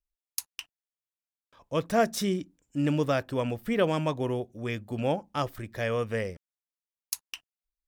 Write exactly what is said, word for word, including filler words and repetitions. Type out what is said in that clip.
Otachi nĩ mũthaki wa mũbira wa magũrũ wĩ ngumo Afrika yothe.